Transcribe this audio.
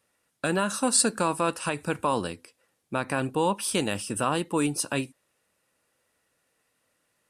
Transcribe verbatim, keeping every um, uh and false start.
Yn achos y gofod hyperbolig, mae gan bob llinell ddau bwynt a'i